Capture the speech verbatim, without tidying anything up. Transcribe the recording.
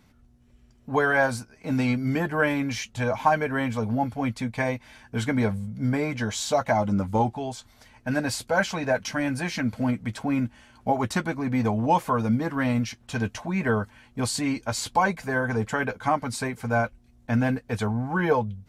Whereas in the mid-range to high mid-range, like one point two K, there's going to be a major suck out in the vocals. And then especially that transition point between what would typically be the woofer, the mid-range, to the tweeter, you'll see a spike there. They tried to compensate for that, and then it's a real